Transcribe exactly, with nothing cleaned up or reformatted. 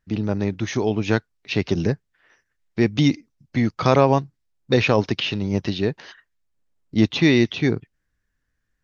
bilmem ne duşu olacak şekilde ve bir büyük karavan beş altı kişinin yeteceği. Yetiyor yetiyor.